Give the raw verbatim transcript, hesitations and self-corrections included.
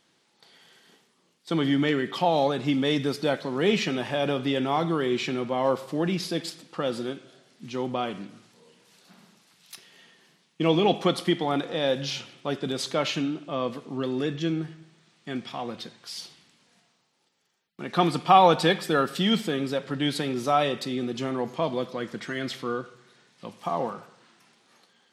Some of you may recall that he made this declaration ahead of the inauguration of our forty-sixth president, Joe Biden. You know, little puts people on edge, like the discussion of religion and politics. When it comes to politics, there are few things that produce anxiety in the general public like the transfer of power.